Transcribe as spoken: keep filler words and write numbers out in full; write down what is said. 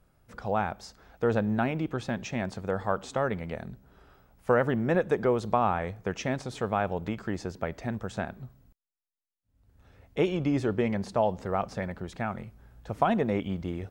collapse, there's a ninety percent chance of their heart starting again. For every minute that goes by, their chance of survival decreases by ten percent. A E Ds are being installed throughout Santa Cruz County. To find an A E D,